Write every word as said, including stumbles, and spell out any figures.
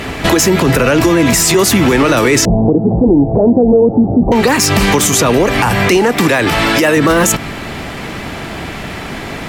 Es encontrar algo delicioso y bueno a la vez. Por eso es que me encanta el nuevo Tootsie con gas, por su sabor a té natural. Y además